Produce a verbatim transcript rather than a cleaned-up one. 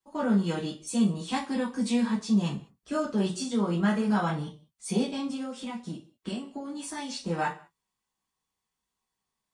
心によりせんにひゃくろくじゅうはちねん、京都一条今出川に、正殿寺を開き、元寇に際しては、